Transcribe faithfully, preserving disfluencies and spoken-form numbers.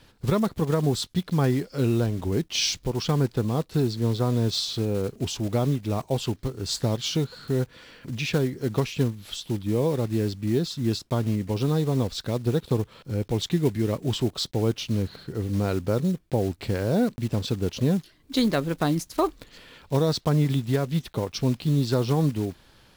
W ramach programu Speak My Language poruszamy tematy związane z usługami dla osób starszych. Dzisiaj gościem w studio Radia S B S jest pani Bożena Iwanowska, dyrektor Polskiego Biura Usług Społecznych w Melbourne, Polcare. Witam serdecznie. Dzień dobry Państwu. Oraz pani Lidia Witko, członkini zarządu